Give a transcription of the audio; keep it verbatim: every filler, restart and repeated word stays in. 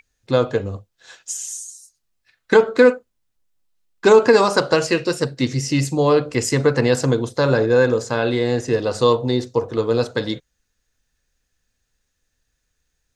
Claro que no. S- Creo, creo, creo que debo aceptar cierto escepticismo que siempre tenía. Se me gusta la idea de los aliens y de las ovnis porque lo veo en las películas.